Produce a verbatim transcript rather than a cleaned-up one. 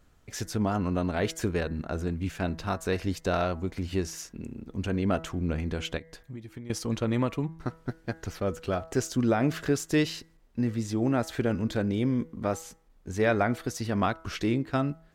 Exit zu machen und dann reich zu werden. Also inwiefern tatsächlich da wirkliches Unternehmertum dahinter steckt. Wie definierst du Unternehmertum? Das war jetzt klar. Dass du langfristig eine Vision hast für dein Unternehmen, was sehr langfristig am Markt bestehen kann,